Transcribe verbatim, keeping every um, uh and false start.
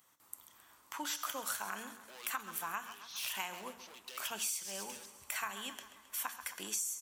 Pwll Crochan, Camfa, Rhew, Croesryw, Caib, Ffacbys,